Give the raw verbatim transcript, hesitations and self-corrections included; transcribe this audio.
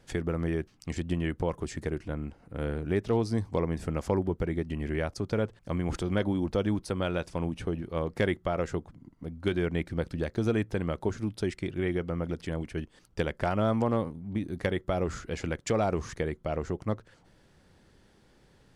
Férbele megyét, és egy gyönyörű parkot sikerült létrehozni, valamint fönn a faluba pedig egy gyönyörű játszóteret, ami most az megújult Ady utca mellett van, úgyhogy a kerékpárosok meg gödör nélkül meg tudják közelíteni, mert a Kossuth utca is régebben meg lett csinálni, úgyhogy tényleg Kánaán van a kerékpáros, esetleg családos kerékpárosoknak.